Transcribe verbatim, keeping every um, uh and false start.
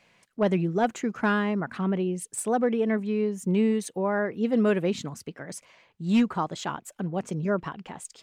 Whether you love true crime or comedies, celebrity interviews, news, or even motivational speakers, you call the shots on what's in your podcast queue.